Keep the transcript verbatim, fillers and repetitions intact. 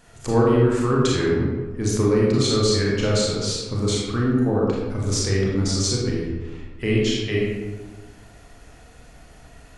Authority referred to is the late Associate Justice of the Supreme Court of the State of Mississippi, H. A.